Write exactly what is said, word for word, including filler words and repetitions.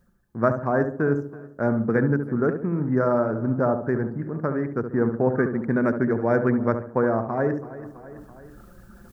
Was heißt es, ähm, Brände zu löschen? Wir sind da präventiv unterwegs, dass wir im Vorfeld den Kindern natürlich auch beibringen, was Feuer heißt,